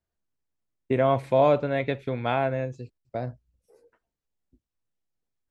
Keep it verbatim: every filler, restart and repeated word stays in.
tirar uma foto, né? Quer filmar, né? Essas-